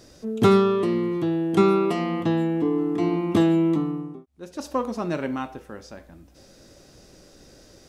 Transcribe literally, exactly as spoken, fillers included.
Let's just focus on the remate for a second.